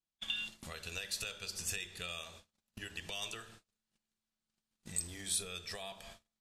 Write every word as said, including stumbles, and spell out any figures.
All right, the next step is to take uh, your debonder and use a drop